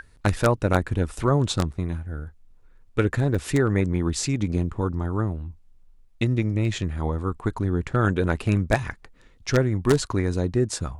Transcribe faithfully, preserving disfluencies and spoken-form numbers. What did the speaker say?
I felt that I could have thrown something at her, but a kind of fear made me recede again toward my room. Indignation, however, quickly returned, and I came back, treading briskly as I did so.